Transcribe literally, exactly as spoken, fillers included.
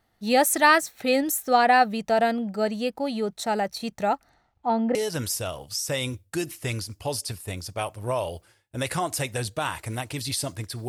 यशराज फिल्म्सद्वारा वितरण गरिएको यो चलचित्र themselves saying good things and positive things about the role and they can't take those back and that gives you something to